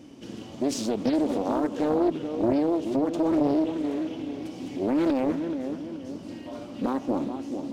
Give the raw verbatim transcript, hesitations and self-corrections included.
This is a beautiful hard-code, real four twenty-eight, linear, Mach one.